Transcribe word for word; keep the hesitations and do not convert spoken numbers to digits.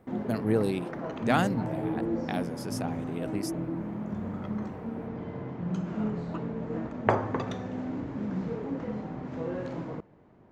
haven't really done that as a society, at least.